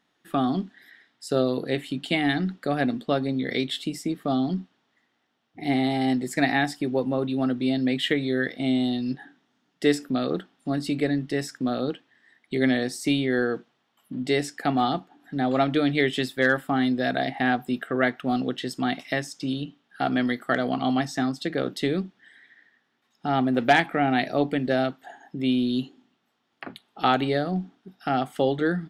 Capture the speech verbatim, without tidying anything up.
phone. So if you can, go ahead and plug in your H T C phone, and it's going to ask you what mode you want to be in. Make sure you're in disk mode. Once you get in disk mode, you're going to see your disk come up. Now what I'm doing here is just verifying that I have the correct one, which is my S D uh, memory card I want all my sounds to go to. Um, in the background, I opened up the audio uh, folder